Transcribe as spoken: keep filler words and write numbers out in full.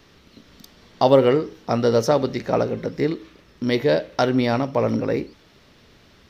அவர்கள் அந்த தசாபுத்தி காலகட்டத்தில் மிக அருமையான பலன்களை